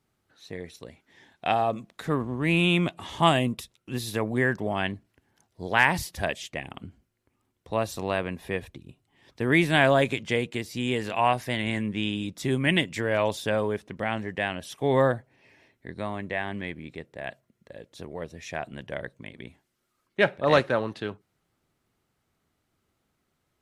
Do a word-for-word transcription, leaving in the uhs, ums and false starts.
Seriously. Um, Kareem Hunt, this is a weird one. Last touchdown, plus eleven fifty. The reason I like it, Jake, is he is often in the two-minute drill, so if the Browns are down a score, you're going down, maybe you get that. That's worth a shot in the dark, maybe. Yeah, but I like that one too.